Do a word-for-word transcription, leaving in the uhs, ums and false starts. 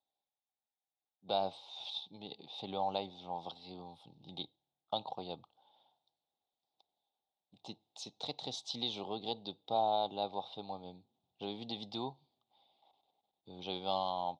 Bah, f- mais fais-le en live, genre vraiment, il est incroyable. T'es- C'est très très stylé, je regrette de pas l'avoir fait moi-même. J'avais vu des vidéos, euh, j'avais vu un